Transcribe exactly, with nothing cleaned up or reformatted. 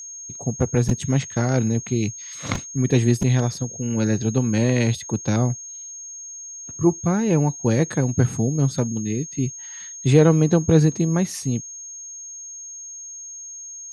e compra presentes mais caros, né? Porque muitas vezes tem relação com um eletrodoméstico e tal. Pro pai é uma cueca, é um perfume, é um sabonete. Geralmente é um presente mais simples.